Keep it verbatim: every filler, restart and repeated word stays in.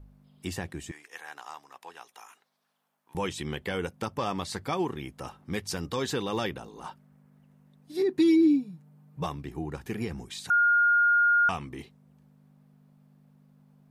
Isä kysyi eräänä aamuna pojaltaan. Voisimme käydä tapaamassa kauriita metsän toisella laidalla. Jipii! Bambi huudahti riemuissa. Bambi.